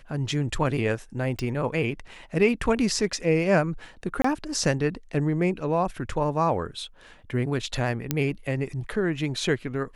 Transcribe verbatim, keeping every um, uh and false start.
On June twentieth, nineteen oh eight, at eight twenty-six a m, the craft ascended and remained aloft for twelve hours, during which time it made an encouraging circular